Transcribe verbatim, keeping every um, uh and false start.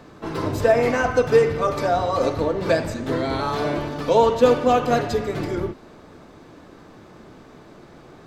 I'm staying at the big hotel, according to Betsy Brown. Old Joe Clark had a chicken coop.